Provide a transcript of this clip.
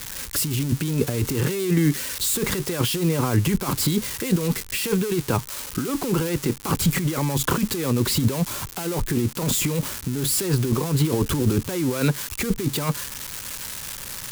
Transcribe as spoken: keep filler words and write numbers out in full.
Xi Jinping a été réélu secrétaire général du parti et donc chef de l'État. Le Congrès était particulièrement scruté en Occident alors que les tensions ne cessent de grandir autour de Taïwan que Pékin